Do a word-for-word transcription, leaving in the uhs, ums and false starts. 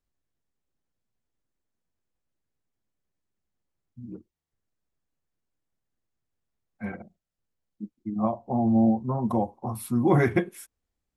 ええ、いや、あの、なんか、あ、すごい